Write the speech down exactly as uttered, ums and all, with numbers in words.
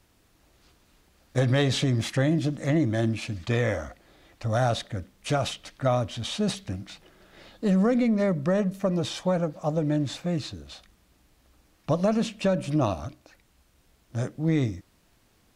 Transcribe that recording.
It may seem strange that any men should dare to ask a just God's assistance in wringing their bread from the sweat of other men's faces. But let us judge not, that we,